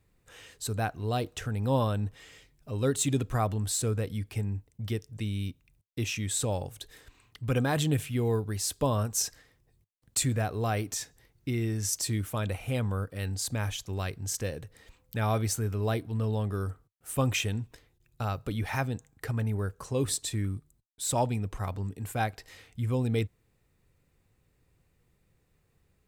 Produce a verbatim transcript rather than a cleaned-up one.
So that light turning on alerts you to the problem so that you can get the issue solved. But imagine if your response to that light is to find a hammer and smash the light instead. Now, obviously, the light will no longer function, uh, but you haven't come anywhere close to solving the problem. In fact, you've only made